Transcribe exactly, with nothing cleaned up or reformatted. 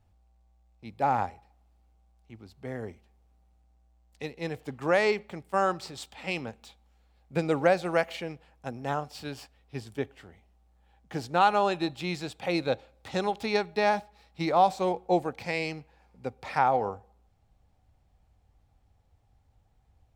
He died. He was buried. And, and if the grave confirms his payment, then the resurrection announces his victory. Because not only did Jesus pay the penalty of death, he also overcame the power